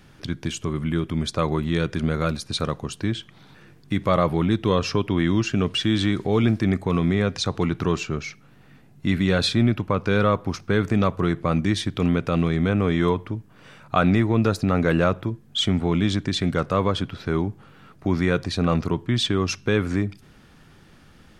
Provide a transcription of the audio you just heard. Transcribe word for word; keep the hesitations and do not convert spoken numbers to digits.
Τρίτης στο βιβλίο του «Μυσταγωγία της Μεγάλης Τεσσαρακοστής», η παραβολή του ασώτου Ιού συνοψίζει όλη την οικονομία της απολυτρώσεως. Η βιασύνη του πατέρα που σπέβδει να προϋπαντήσει τον μετανοημένο Υιό του, ανοίγοντας την αγκαλιά του, συμβολίζει τη συγκατάβαση του Θεού, που δια της ενανθρωπίσεως σπέβδει